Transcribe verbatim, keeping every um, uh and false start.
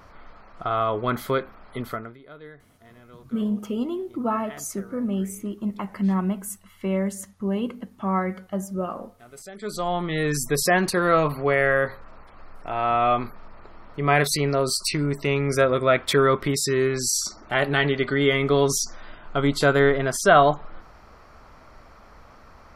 uh, one foot in front of the other. And it'll go Maintaining white supremacy in economics affairs played a part as well. Now, the centrosome is the center of where um, you might have seen those two things that look like churro pieces at ninety degree angles of each other in a cell.